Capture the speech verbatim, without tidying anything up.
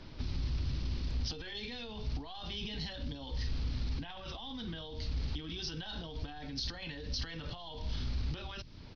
So there you go, raw vegan hemp milk. Now with almond milk, you would use a nut milk bag and strain it, strain the pulp, but with